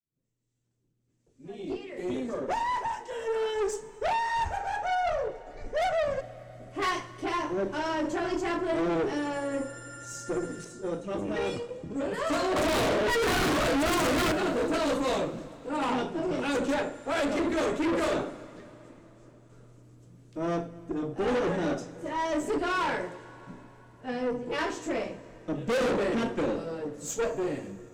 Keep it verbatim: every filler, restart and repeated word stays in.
Knee. Femur. Hat. Cap. Uh, Charlie Chaplin. Uh. Uh, top hat. Telephone! No, no, no, the telephone! Oh, okay. Alright, keep going, keep going. Uh, a bowler hat. Uh, cigar. Uh, ashtray. A bill, hat bill. Uh, sweatband.